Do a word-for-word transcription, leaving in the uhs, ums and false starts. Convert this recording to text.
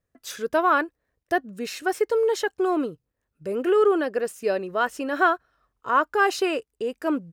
श्रुतवान् तत् विश्वसितुं न शक्नोमि, बेङ्गलूरुनगरस्य निवासिनः आकाशे एकं